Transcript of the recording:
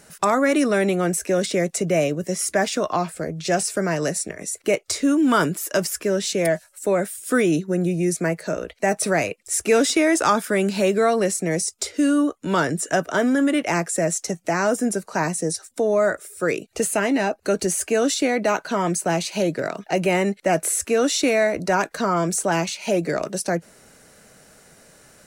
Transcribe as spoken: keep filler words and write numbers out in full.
Already learning on Skillshare today with a special offer just for my listeners. Get two months of Skillshare for free when you use my code. That's right. Skillshare is offering Hey Girl listeners two months of unlimited access to thousands of classes for free. To sign up, go to Skillshare.com slash HeyGirl. Again, that's Skillshare.com slash HeyGirl to start.